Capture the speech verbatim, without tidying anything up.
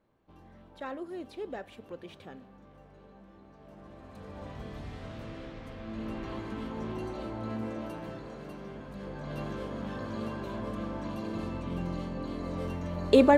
চালু হয়েছে ব্যবসা প্রতিষ্ঠান। এবার